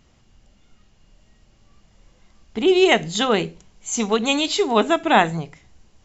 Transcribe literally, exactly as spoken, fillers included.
привет джой сегодня ничего за праздник